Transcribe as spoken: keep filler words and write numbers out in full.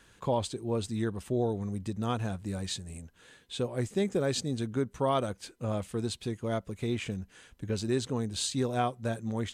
cost it was the year before when we did not have the Icynene. So I think that Icynene is a good product uh, for this particular application because it is going to seal out that moisture